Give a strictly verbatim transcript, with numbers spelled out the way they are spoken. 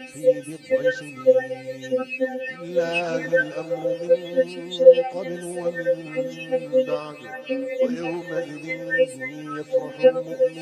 سيد قريش لله الأمر من قبل ومن بعد ويومئذ يفرح المؤمن